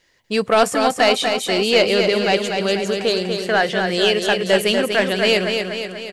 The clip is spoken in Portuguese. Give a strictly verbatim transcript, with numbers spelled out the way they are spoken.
E o próximo, o próximo teste, teste seria, eu dei um match com eles, o quê? Sei lá, janeiro, sabe? Dezembro pra janeiro.